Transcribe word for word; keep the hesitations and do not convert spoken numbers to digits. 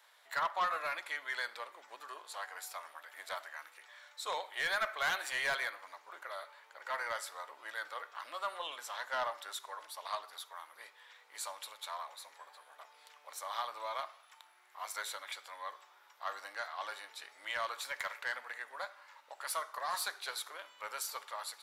కాపాడడానికి వీలైనంత వరకు బుధుడు సహకరిస్తానమాట ఈ జాతకానికి. సో ఏదైనా ప్లాన్ చేయాలి అనుకున్నప్పుడు ఇక్కడ కర్కాటక రాశి వారు వీలైనంత వరకు అన్నదమ్ములని సహకారం చేసుకోవడం, సలహాలు తీసుకోవడం అనేది ఈ సంవత్సరం చాలా అవసరం పడుతుందన్నమాట. వారి సలహాల ద్వారా ఆశ్లేష నక్షత్రం వారు ఆ విధంగా ఆలోచించి, మీ ఆలోచన కరెక్ట్ అయినప్పటికీ కూడా ఒక్కసారి క్రాస్ చెక్ చేసుకుని బ్రదర్స్తో క్రాస్ చెక్